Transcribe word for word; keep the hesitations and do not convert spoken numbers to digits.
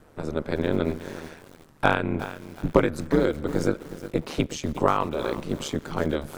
as an opinion, and and but it's good because it it keeps you grounded. It keeps you kind of